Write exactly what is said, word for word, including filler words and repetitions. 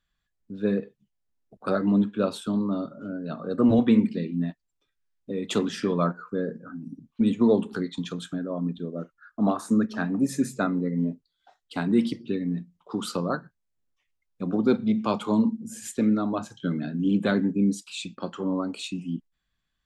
ve o kadar manipülasyonla e, ya, ya da mobbingle yine e, çalışıyorlar ve hani, mecbur oldukları için çalışmaya devam ediyorlar. Ama aslında kendi sistemlerini, kendi ekiplerini kursalar, ya burada bir patron sisteminden bahsetmiyorum yani. Lider dediğimiz kişi patron olan kişi değil.